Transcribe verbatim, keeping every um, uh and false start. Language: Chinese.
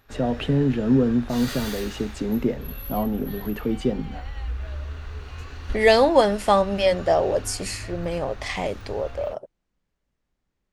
较偏人文方向的一些景点，然后你你会推荐的？人文方面的我其实没有太多的